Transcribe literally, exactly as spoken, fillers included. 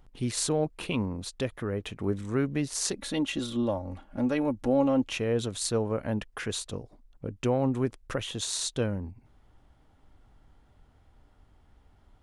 He saw kings decorated with rubies six inches long, and they were borne on chairs of silver and crystal, adorned with precious stone.